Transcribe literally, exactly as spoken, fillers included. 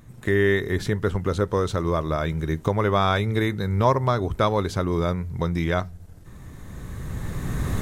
que eh, siempre es un placer poder saludarla, Ingrid. ¿Cómo le va, Ingrid? Norma, Gustavo le saludan. Buen día.